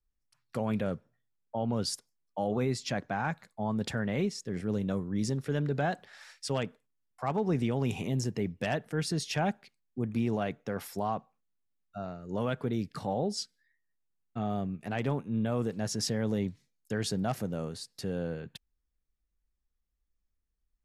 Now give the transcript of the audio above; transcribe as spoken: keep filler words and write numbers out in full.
going to almost always check back on the turn ace. There's really no reason for them to bet. So like probably the only hands that they bet versus check would be like their flop uh, low equity calls. Um, and I don't know that necessarily there's enough of those to, to